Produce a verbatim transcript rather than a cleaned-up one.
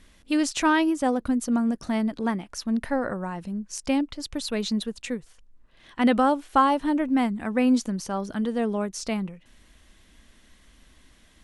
He was trying his eloquence among the clan at Lennox when Kerr, arriving, stamped his persuasions with truth, and above five hundred men arranged themselves under their lord's standard.